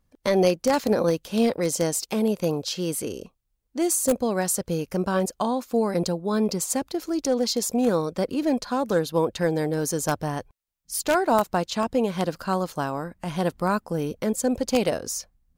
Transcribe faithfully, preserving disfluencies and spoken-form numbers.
And they definitely can't resist anything cheesy. This simple recipe combines all four into one deceptively delicious meal that even toddlers won't turn their noses up at. Start off by chopping a head of cauliflower, a head of broccoli, and some potatoes.